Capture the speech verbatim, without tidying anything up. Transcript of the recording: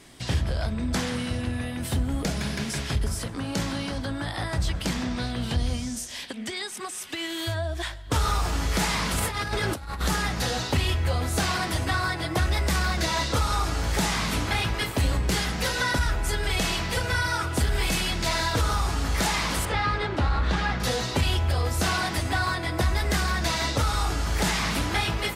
Under your influence, it's hit me over, you're the magic in my veins. This must be love. Boom, clap, sound in my heart. The beat goes on and on and on and on. That boom, clap, you make me feel good. Come on to me, come on to me now. Boom, clap, sound in my heart. The beat goes on and on and on and on. That boom, clap, you make me